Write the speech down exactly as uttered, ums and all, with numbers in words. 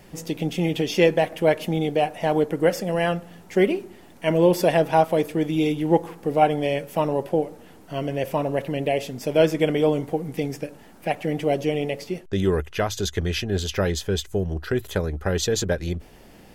It's to continue to share back to our community about how we're progressing around treaty, and we'll also have halfway through the year U R U C providing their final report um, and their final recommendations. So those are going to be all important things that factor into our journey next year. The U R U C Justice Commission is Australia's first formal truth-telling process about the